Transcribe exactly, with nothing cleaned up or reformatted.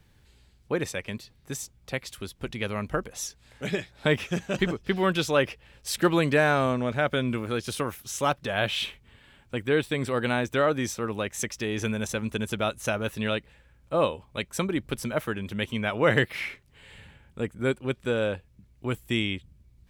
wait a second, this text was put together on purpose. Like, people people weren't just, like, scribbling down what happened with, like, just sort of slapdash. Like, there's things organized. There are these sort of, like, six days and then a seventh, and it's about Sabbath, and you're like, oh, like, somebody put some effort into making that work. Like, the, with the with the